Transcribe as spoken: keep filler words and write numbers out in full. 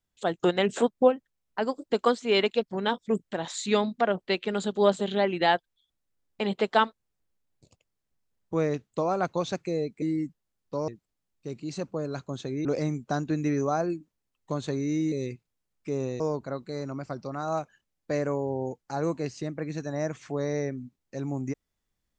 faltó en el fútbol, algo que usted considere que fue una frustración para usted que no se pudo hacer realidad en este campo. Pues todas las cosas que, que, todo, que quise, pues las conseguí. En tanto individual, conseguí eh, que todo, creo que no me faltó nada, pero algo que siempre quise tener fue el mundial.